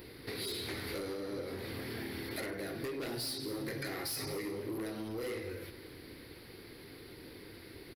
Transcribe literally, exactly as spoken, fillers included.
uh, rada bebas, orang teka sama yang kurang we